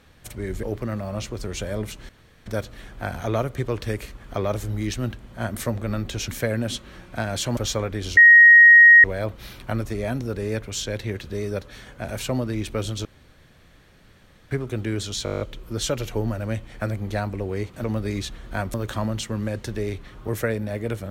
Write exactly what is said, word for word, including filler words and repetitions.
To be open and honest with ourselves, that uh, a lot of people take a lot of amusement um, from going into some fairness, uh, some facilities as well. And at the end of the day, it was said here today that uh, if some of these businesses, people can do is they sit, they sit at home anyway, and they can gamble away. And some of these, um, some of the comments were made today were very negative.